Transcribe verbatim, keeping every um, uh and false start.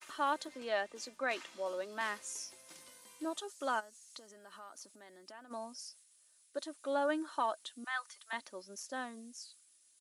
The heart of the earth is a great wallowing mass, not of blood as in the hearts of men and animals, but of glowing hot melted metals and stones.